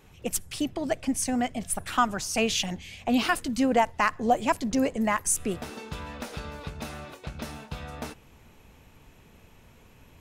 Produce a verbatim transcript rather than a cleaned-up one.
It's people that consume it, it's the conversation, and you have to do it at that, you have to do it in that speed.